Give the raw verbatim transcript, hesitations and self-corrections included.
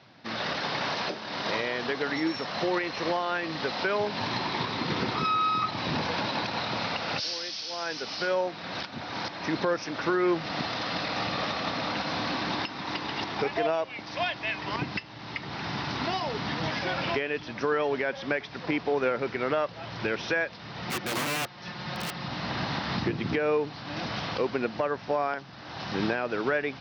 And they're going to use a four inch line to fill. four inch line to fill. Two person crew. Hooking up. Again, it's a drill. We got some extra people. They're hooking it up. They're set. Good to go. Open the butterfly. And now they're ready.